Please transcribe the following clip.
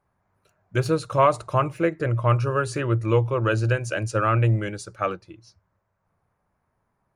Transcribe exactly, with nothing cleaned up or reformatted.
This has caused conflict and controversy with local residents and surrounding municipalities.